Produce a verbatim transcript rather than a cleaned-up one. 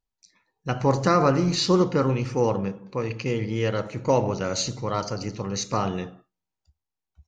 La portava lì solo per uniforme, poiché gli era più comoda e assicurata dietro le spalle.